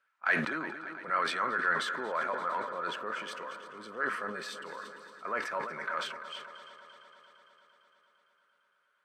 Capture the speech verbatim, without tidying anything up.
I do. When I was younger during school, I helped my uncle at his grocery store. It was a very friendly store. I liked helping the customers.